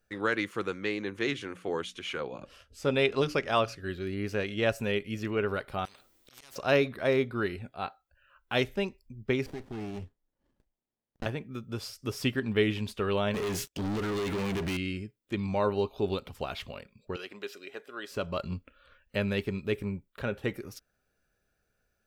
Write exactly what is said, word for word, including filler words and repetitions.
ready for the main invasion force to show up. So Nate, it looks like Alex agrees with you. He's like, yes, Nate, easy way to retcon. Yes, I I agree. Uh, I think basically, I think the the, the Secret Invasion storyline is literally going to be the Marvel equivalent to Flashpoint, where they can basically hit the reset button, and they can they can kind of take